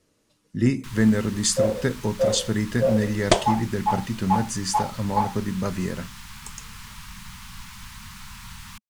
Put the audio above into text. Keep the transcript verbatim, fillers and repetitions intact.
Lì vennero distrutte o trasferite negli archivi del partito nazista a Monaco di Baviera.